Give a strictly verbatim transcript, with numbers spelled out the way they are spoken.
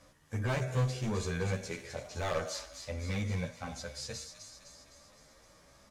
The guy thought he was a lunatic at large and made him an unsuccess.